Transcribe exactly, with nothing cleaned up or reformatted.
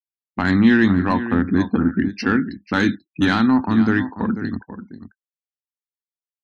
Pioneering rocker Little Richard played piano on the recording.